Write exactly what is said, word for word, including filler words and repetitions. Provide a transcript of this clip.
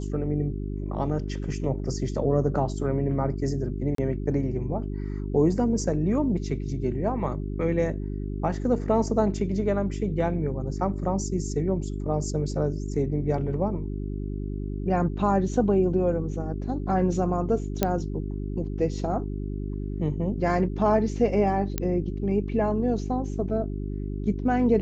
gastronominin ana çıkış noktası, işte orada gastronominin merkezidir. Benim yemeklere ilgim var. O yüzden mesela Lyon bir çekici geliyor ama böyle başka da Fransa'dan çekici gelen bir şey gelmiyor bana. Sen Fransa'yı seviyor musun? Fransa mesela sevdiğin bir yerleri var mı? Yani Paris'e bayılıyorum zaten. Aynı zamanda Strasbourg muhteşem. Hı hı. Yani Paris'e eğer e, gitmeyi planlıyorsan sana gitmen gereken